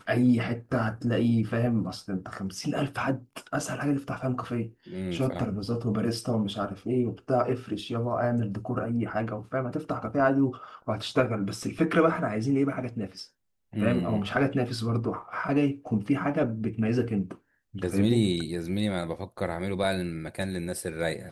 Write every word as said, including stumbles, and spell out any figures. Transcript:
اي حته هتلاقيه، فاهم؟ اصل انت خمسين الف حد، اسهل حاجه تفتح فاهم كافيه، امم شويه فاهم. ترابيزات وباريستا ومش عارف ايه وبتاع، افرش يابا، اعمل ديكور اي حاجه، وفاهم هتفتح كافيه عادي و- وهتشتغل. بس الفكره بقى احنا عايزين ايه بقى؟ حاجه تنافس، فاهم؟ او امم مش حاجه تنافس برضو، حاجه يكون في حاجه بتميزك انت. يا فاهمني؟ زميلي يا زميلي، ما انا بفكر اعمله بقى المكان للناس الرايقه.